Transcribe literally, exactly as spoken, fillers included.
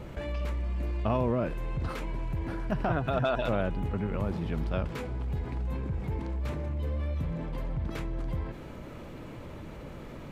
Oh, right. Sorry, I didn't, I didn't realise you jumped out.